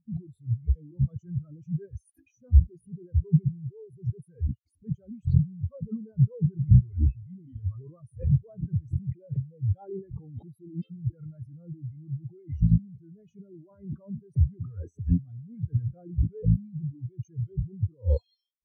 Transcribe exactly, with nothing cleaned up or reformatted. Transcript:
Cursurile Europa Centrală și de Est, șapte sute de probe din douăzeci de țări, specialiști din toată lumea dau verdictul, vinurile valoroase, poartă pe sticlă medalile concursului internațional de vinuri București, International Wine Contest Bucharest. Mai multe detalii pe i w c b punct ro.